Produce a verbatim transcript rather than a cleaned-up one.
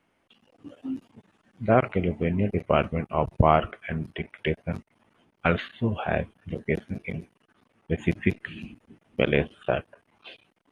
The California Department of Parks and Recreation also has locations in Pacific Palisades.